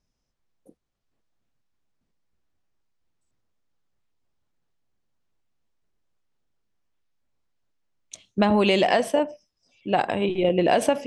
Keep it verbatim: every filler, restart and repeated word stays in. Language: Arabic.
ما هو للأسف، لا هي للأسف